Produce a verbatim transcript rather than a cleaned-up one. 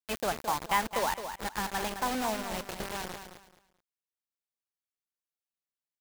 ในส่วนของการตรวจมะเร็งเต้านมอะไรไปด้วย